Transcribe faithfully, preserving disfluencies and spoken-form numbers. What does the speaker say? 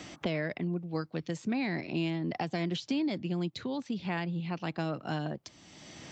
there and would work with this mayor. And as I understand it, the only tools he had, he had like a, a